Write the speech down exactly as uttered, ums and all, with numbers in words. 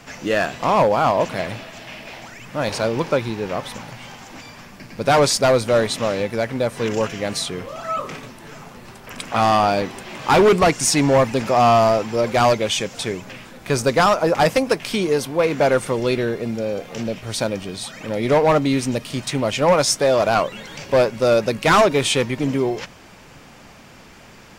Yeah. Oh wow. Okay. Nice. I looked like he did up smash. But that was that was very smart. Yeah, because that can definitely work against you. Uh, I would like to see more of the uh, the Galaga ship too. Because the Gal I think the key is way better for later in the in the percentages. You know, you don't want to be using the key too much. You don't want to stale it out. But the the Galaga ship, you can do